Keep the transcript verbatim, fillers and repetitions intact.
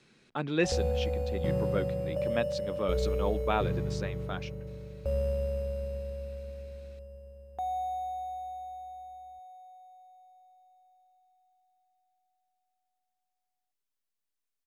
And listen, she continued provokingly, commencing a verse of an old ballad in the same fashion.